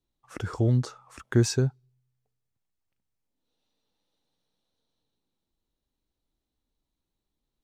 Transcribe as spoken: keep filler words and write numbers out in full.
over de grond, over kussen.